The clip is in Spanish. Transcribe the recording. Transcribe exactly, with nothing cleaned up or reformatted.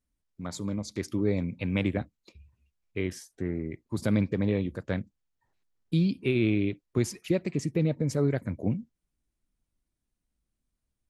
más o menos, que estuve en, en Mérida, este, justamente Mérida, Yucatán. Y eh, pues fíjate que sí tenía pensado ir a Cancún.